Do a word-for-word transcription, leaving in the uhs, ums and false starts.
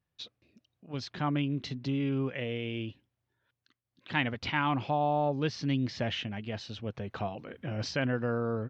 was coming to do a kind of a town hall listening session, I guess is what they called it. Uh, Senator